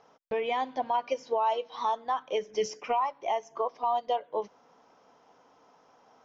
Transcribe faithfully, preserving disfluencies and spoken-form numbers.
Brian Tamaki's wife Hannah is described as co-founder of